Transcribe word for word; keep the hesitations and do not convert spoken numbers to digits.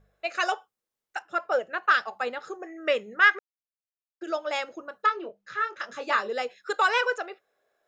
นะคะแล้วพอเปิดหน้าต่างออกไปนะคือมันเหม็นมากคือโรงแรมคุณมันตั้งอยู่ข้างถังขยะหรืออะไรคือตอนแรกว่าจะไม่